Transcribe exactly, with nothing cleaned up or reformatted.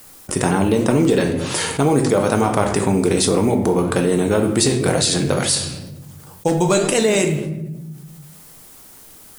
Tanaalleen tanum jedhan namoonni itti gaafatamaa paartii Koongireesii Oromoo obbo Baqqalee Nagaa dubbisee garasiisan dabarsa. Obbo Baqqaleen